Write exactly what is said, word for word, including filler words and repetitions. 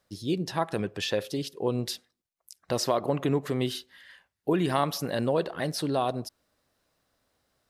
sich jeden Tag damit beschäftigt. Und das war Grund genug für mich, Uli Harmsen erneut einzuladen